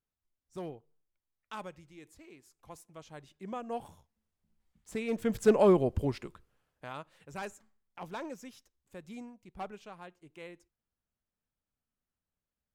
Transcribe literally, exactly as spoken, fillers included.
So, aber die D L Cs kosten wahrscheinlich immer noch zehn, fünfzehn Euro pro Stück. Ja? Das heißt, auf lange Sicht verdienen die Publisher halt ihr Geld